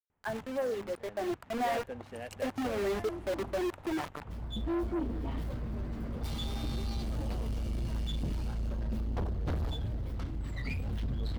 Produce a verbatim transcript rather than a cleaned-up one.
Antigua Biblioteca Nacional es monumento histórico nacional.